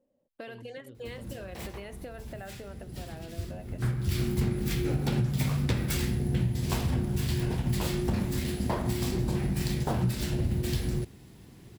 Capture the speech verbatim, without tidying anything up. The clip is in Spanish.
Pero tienes, tienes que verte, tienes que verte la última temporada, de verdad que sí.